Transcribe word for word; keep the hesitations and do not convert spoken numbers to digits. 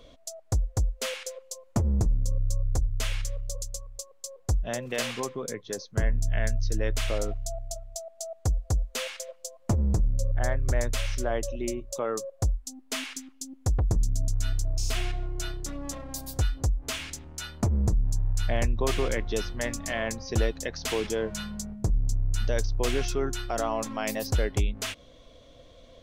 and then go to adjustment and select curve and make slightly curve. And go to adjustment and select exposure. The exposure should around minus thirteen.